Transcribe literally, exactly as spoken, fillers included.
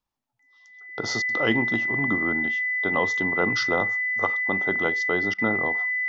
Das ist eigentlich ungewöhnlich, denn aus dem R E M-Schlaf wacht man vergleichsweise schnell auf.